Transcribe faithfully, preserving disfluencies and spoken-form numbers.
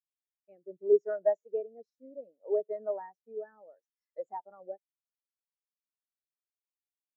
Hampton police are investigating a shooting within the last few hours. This happened on West